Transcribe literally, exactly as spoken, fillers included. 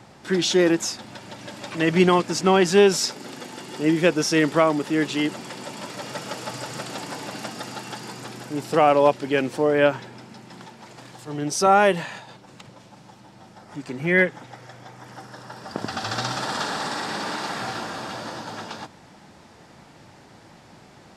Appreciate it. Maybe you know what this noise is. Maybe you've had the same problem with your Jeep. Let me throttle up again for you. From inside, you can hear it.